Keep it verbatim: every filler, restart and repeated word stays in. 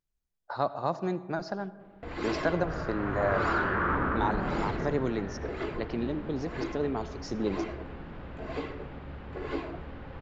ها- هافمنت مثلا بيستخدم في ال مع ال مع الفاريبل لينز، لكن ليمبل زيف بيستخدم مع الفيكسد لينز.